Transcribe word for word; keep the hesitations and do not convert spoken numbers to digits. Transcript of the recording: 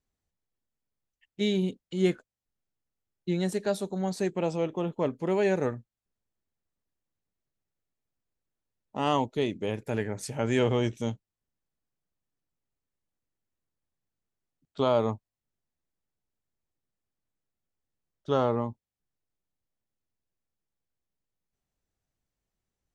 Y, y, e- y en ese caso, ¿cómo hacéis para saber cuál es cuál? Prueba y error. Ah, ok, vértale, gracias a Dios, ¿oíste? Claro, claro.